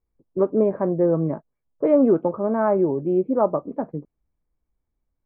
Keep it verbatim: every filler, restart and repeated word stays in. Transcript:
รถเมล์คันเดิมเนี่ยก็ยังอยู่ตรงข้างหน้าอยู่ดีที่เราแบบไม่ตัดสิน